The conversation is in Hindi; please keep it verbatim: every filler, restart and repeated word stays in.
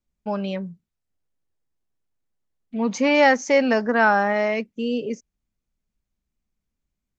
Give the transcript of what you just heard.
अमोनियम। मुझे ऐसे लग रहा है कि इस